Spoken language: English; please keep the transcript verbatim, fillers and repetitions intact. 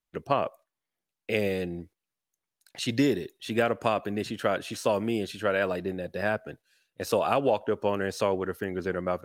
a pop. And she did it. She got a pop, and then she tried, she saw me and she tried to act like it didn't have to happen. And so I walked up on her and saw her with her fingers in her mouth.